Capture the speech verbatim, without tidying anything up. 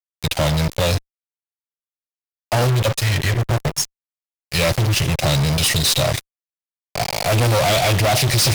Canyon play. I'll leave it up to you. Do you have a preference? Yeah, I think we should do Canyon just for the stack. I don't know, I, I drafted Kasich